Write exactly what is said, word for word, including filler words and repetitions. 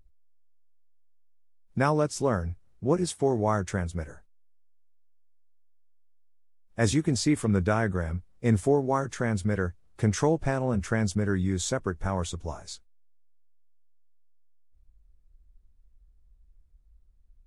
Now let's learn, what is four-wire transmitter? As you can see from the diagram, in four-wire transmitter, control panel and transmitter use separate power supplies.